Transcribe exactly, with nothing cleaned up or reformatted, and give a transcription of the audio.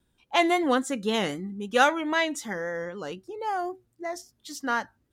And then once again, Miguel reminds her, like, you know, that's just not